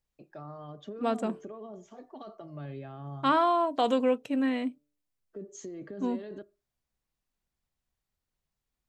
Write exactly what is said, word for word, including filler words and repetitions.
그러니까 조용한 맞아. 데 들어가서 살 것 같단 말이야. 아, 나도 그렇긴 해. 그치. 그래서 어, 예를 들어